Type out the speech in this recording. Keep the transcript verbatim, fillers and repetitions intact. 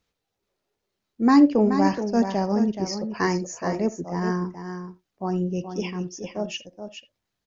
من که اون وقتا جوانی بیست و پنج ساله بودم با این یکی هم‌صدا شدم.